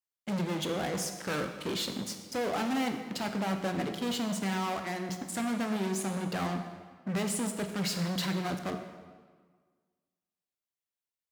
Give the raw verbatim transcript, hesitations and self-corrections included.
individualized per patient. So I'm going to talk about the medications now, and some of them we use, some we don't. This is the first one I'm talking about. It's called